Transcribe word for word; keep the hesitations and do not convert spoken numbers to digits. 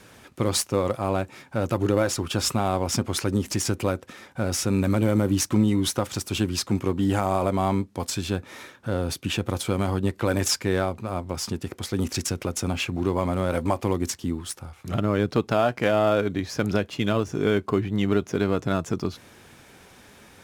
prostor, ale ta budova je současná, vlastně posledních třicet let se nemenujeme výzkumný ústav, přestože výzkum probíhá, ale mám pocit, že spíše pracujeme hodně klinicky a, a vlastně těch posledních třicet let se naše budova jmenuje Revmatologický ústav. Ano, je to tak. Já, když jsem začínal kožní v roce devatenáct set osmdesát